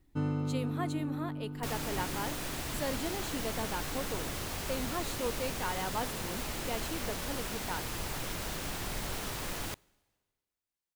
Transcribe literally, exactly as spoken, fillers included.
जेव्हा जेव्हा एखादा कलाकार सर्जनशीलता दाखवतो तेव्हा श्रोते टाळ्या वाजवून त्याची दखल घेतात.